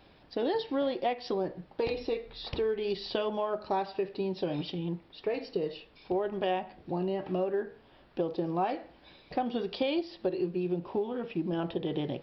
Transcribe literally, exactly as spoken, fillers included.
So this really excellent, basic, sturdy Sowmore Class fifteen sewing machine, straight stitch, forward and back, one amp motor, built-in light. Comes with a case, but it would be even cooler if you mounted it in a